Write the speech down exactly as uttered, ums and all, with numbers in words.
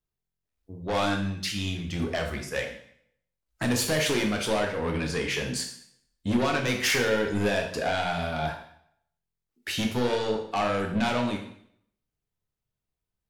one team do everything. And especially in much larger organizations, you want to make sure that uh, people are not only